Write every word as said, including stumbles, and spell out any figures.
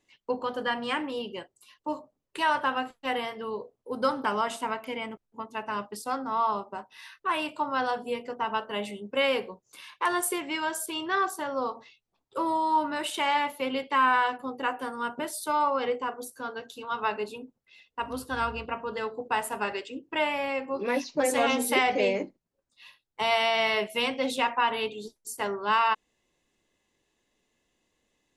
por conta da minha amiga. Porque ela estava querendo, o dono da loja estava querendo contratar uma pessoa nova. Aí, como ela via que eu estava atrás de um emprego, ela se viu assim, nossa, Elô, o meu chefe, ele tá contratando uma pessoa, ele tá buscando aqui uma vaga de, em- tá buscando alguém para poder ocupar essa vaga de emprego. Mas foi Você loja de recebe quê? é, vendas de aparelhos de celular,